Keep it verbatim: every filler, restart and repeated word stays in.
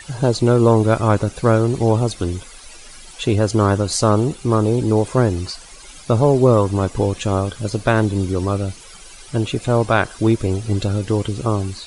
has no longer either throne or husband. She has neither son, money, nor friends. The whole world, my poor child, has abandoned your mother." And she fell back weeping into her daughter's arms.